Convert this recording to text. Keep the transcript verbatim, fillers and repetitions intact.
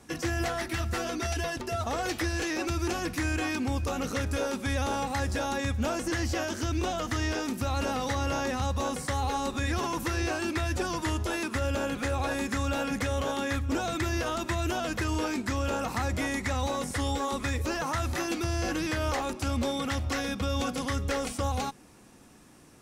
جلاك فمن الدهر الكريم ابن الكريم وطنخته فيها عجايب نزل شيخ ماضي ينفعله ولا يهب الصعاب يوفي المجوب طيب للبعيد وللقرايب نعم يا بنات ونقول الحقيقة والصواب في حفل من يعتمون الطيب وتضد الصعاب